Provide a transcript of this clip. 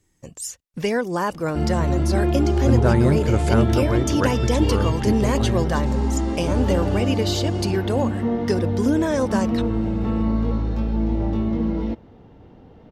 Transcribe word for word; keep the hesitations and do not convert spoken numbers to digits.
Their lab-grown diamonds are independently graded and guaranteed identical to natural diamonds. And they're ready to ship to your door. Go to Blue Nile dot com.